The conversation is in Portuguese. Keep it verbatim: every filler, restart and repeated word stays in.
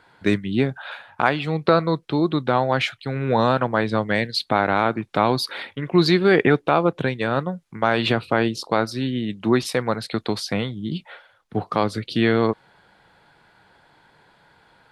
pandemia. Aí juntando tudo, dá um, acho que um ano mais ou menos parado e tal. Inclusive eu tava treinando, mas já faz quase duas semanas que eu tô sem ir, por causa que eu